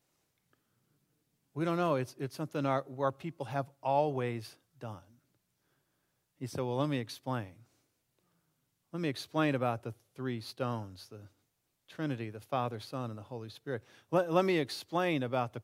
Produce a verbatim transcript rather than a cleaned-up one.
We don't know. It's, it's something our, our people have always done. He said, well, let me explain. Let me explain about the three stones, the Trinity, the Father, Son, and the Holy Spirit. Let, let me explain about the